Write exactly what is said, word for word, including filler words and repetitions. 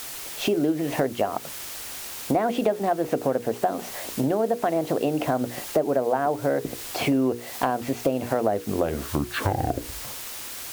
she loses her job. Now she doesn't have the support of her spouse, nor the financial income that would allow her to um, sustain her life and the life of her child.